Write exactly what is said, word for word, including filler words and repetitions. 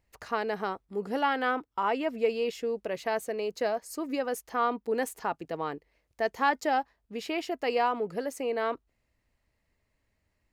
खानः मुघलानाम् आयव्ययेषु, प्रशासने च सुव्यवस्थां पुनःस्थापितवान्, तथा च विशेषतया मुघलसेनां